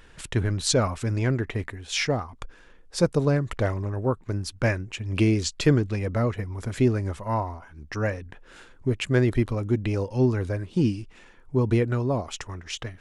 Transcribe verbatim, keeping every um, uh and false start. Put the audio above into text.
to himself in the undertaker's shop, set the lamp down on a workman's bench, and gazed timidly about him with a feeling of awe and dread, which many people a good deal older than he will be at no loss to understand.